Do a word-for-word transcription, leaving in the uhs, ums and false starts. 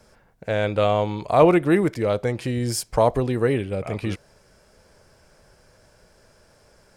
And um, I would agree with you. I think he's properly rated. I think he's